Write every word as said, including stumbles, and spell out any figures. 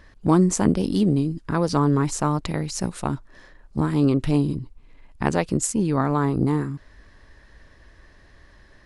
One Sunday evening, I was on my solitary sofa, lying in pain, as I can see you are lying now.